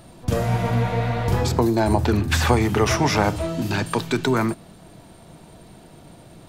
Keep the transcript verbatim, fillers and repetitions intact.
Wspominałem o tym w swojej broszurze pod tytułem